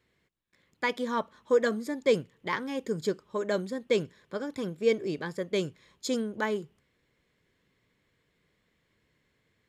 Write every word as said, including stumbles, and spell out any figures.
Tại kỳ họp, Hội đồng Nhân dân tỉnh đã nghe Thường trực Hội đồng Nhân dân tỉnh và các thành viên Ủy ban nhân dân tỉnh trình bày